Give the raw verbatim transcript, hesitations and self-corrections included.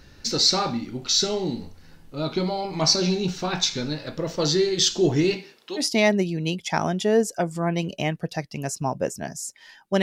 Você sabe o que são uh, que é uma massagem linfática, né? É para fazer escorrer. Understand the unique challenges of running and protecting a small business. When